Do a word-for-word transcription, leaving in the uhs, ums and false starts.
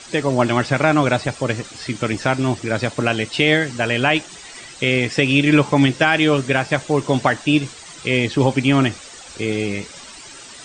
Con Waldemar Serrano, gracias por sintonizarnos, gracias por darle share, darle like, eh, seguir en los comentarios, gracias por compartir eh, sus opiniones. Eh,